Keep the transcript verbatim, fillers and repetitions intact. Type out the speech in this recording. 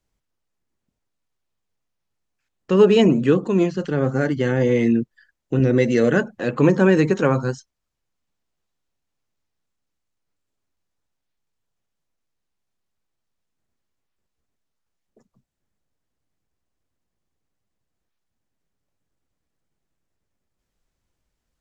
Todo bien, yo comienzo a trabajar ya en una media hora. Eh, coméntame de qué trabajas.